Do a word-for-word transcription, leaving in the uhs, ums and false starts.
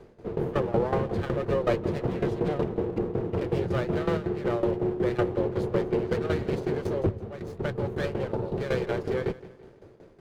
from a long time ago, like ten years ago. And he's like, oh, you know, they have no display thing. He's like, oh, you see this little white speckle thing? And, you know, you know,